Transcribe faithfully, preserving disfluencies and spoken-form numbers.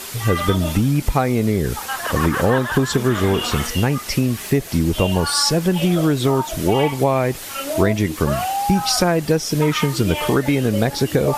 has been the pioneer of the all-inclusive resort since nineteen fifty, with almost seventy resorts worldwide, ranging from beachside destinations in the Caribbean and Mexico